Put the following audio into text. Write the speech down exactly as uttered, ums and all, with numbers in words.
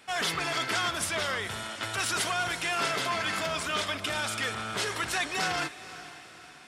Nourishment of a commissary. This is why we cannot afford to close an open casket. You protect no one.